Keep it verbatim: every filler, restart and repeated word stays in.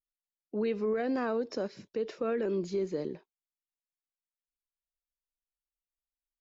We've run out of petrol and diesel.